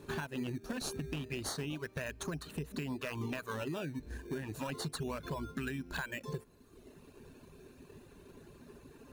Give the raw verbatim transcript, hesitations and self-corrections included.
Having impressed the B B C with their twenty fifteen game Never Alone, we're invited to work on Blue Planet.